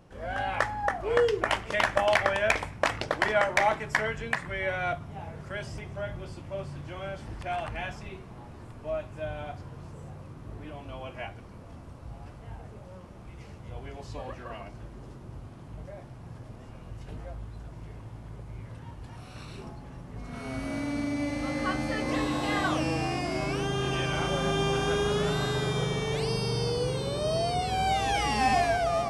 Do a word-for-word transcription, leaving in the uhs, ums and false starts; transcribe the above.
Yeah. I'm Ken Caldwell. We are rocket surgeons. We, uh, Chris Seifrick was supposed to join us from Tallahassee, but uh, we don't know what happened. So we will soldier on. Okay. Here we go.